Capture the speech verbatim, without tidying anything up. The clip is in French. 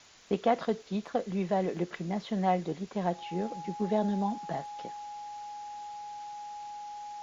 Ces quatre titres lui valent le Prix national de littérature du gouvernement basque.